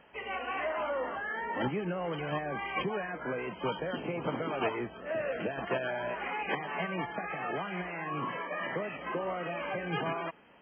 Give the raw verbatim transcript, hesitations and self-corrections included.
And you know when you have two athletes with their capabilities that uh, at any second one man could score that pinball.